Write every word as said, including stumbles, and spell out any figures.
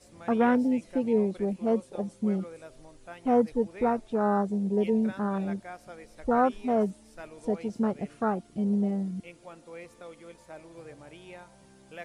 Around these figures were heads of snakes, heads with black jaws and glittering eyes, twelve heads such as might affright any man.